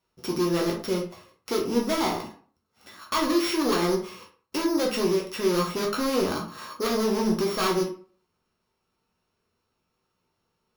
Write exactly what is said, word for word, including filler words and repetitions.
to develop, to that you're there. I wish you well in the trajectory of your career, whether you've decided